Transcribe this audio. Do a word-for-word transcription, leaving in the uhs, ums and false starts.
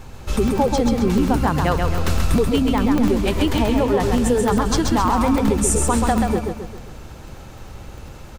khiến cô chân quý và cảm động. Một tin đáng mừng được ekip hé lộ là teaser ra mắt trước đó đã nhận được sự quan tâm của